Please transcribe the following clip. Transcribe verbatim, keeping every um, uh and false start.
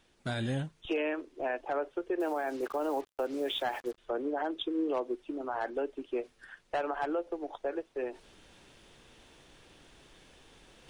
بله که توسط نمایندگان استانی و شهرستانی و همچنین رابطین محلاتی که در محلات مختلف